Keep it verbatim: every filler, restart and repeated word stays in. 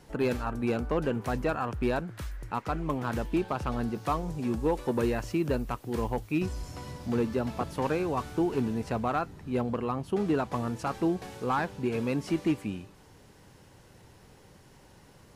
Trian Ardianto dan Fajar Alfian akan menghadapi pasangan Jepang Yugo Kobayashi dan Takuro Hoki mulai jam empat sore waktu Indonesia Barat yang berlangsung di lapangan satu live di M N C T V.